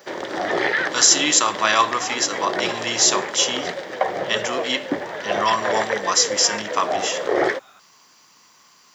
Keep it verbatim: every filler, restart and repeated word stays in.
A series of biographies about Eng Lee Seok Chee, Andrew Yip, and Ron Wong was recently published.